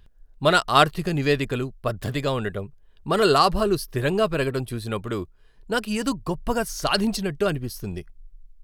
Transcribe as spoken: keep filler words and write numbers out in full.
మన ఆర్థిక నివేదికలు పద్ధతిగా ఉండటం, మన లాభాలు స్థిరంగా పెరగటం చూసినప్పుడు నాకు ఏదో గొప్పగా సాధించినట్టు అనిపిస్తుంది.